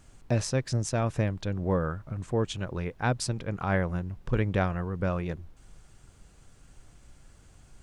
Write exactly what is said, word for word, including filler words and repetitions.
Essex and Southampton were, unfortunately, absent in Ireland, putting down a rebellion.